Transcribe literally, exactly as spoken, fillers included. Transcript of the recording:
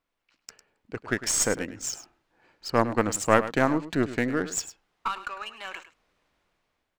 the quick settings. So I'm going to swipe down with two fingers. Ongoing notification.